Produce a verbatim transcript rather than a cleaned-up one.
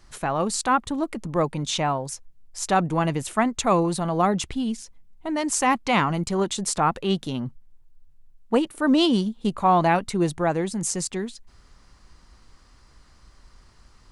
Fellow stopped to look at the broken shells, stubbed one of his front toes on a large piece, and then sat down until it should stop aching. "Wait for me," he called out to his brothers and sisters.